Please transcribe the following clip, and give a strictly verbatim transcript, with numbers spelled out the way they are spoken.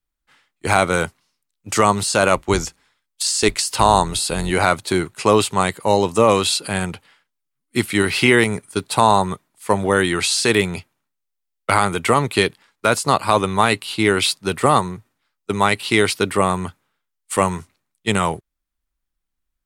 you have a drum setup with six toms and you have to close mic all of those. And if you're hearing the tom from where you're sitting behind the drum kit, that's not how the mic hears the drum. The mic hears the drum from, you know,